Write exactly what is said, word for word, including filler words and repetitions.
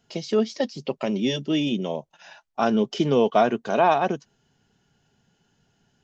化粧下地とかに ユーブイ の、あの機能があるから、ある